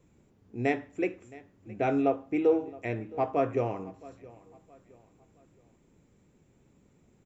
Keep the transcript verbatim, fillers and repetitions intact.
Netflix, Dunlopillo, and Papa John's.